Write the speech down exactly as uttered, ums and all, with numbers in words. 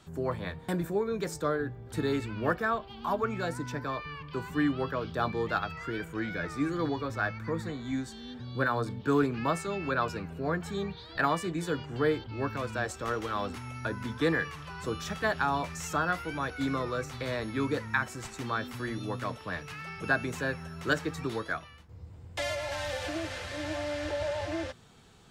forehand. And before we even get started today's workout, I want you guys to check out the free workout down below that I've created for you guys. These are the workouts that I personally use when I was building muscle, when I was in quarantine, and honestly these are great workouts that I started when I was a beginner. So check that out, sign up for my email list, and you'll get access to my free workout plan. With that being said, let's get to the workout.